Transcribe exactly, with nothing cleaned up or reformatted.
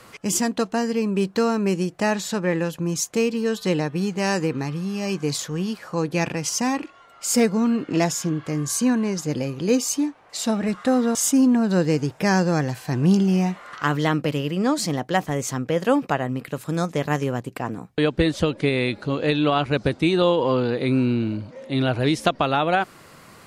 El Santo Padre invitó a meditar sobre los misterios de la vida de María y de su Hijo y a rezar según las intenciones de la Iglesia, sobre todo sínodo dedicado a la familia. Hablan peregrinos en la Plaza de San Pedro para el micrófono de Radio Vaticano. Yo pienso que él lo ha repetido en, en la revista Palabra.